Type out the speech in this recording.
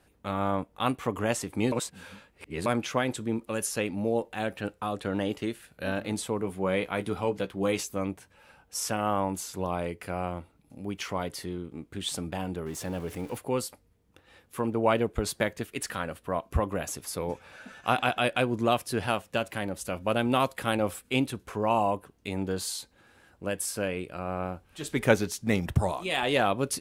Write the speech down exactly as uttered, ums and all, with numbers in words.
uh, unprogressive music. Yes. I'm trying to be, let's say, more alter alternative uh, in sort of way. I do hope that Wasteland sounds like uh, we try to push some boundaries and everything. Of course, from the wider perspective, it's kind of pro progressive. So I, I, I would love to have that kind of stuff, but I'm not kind of into prog in this, let's say... Uh, just because it's named prog. Yeah, yeah, but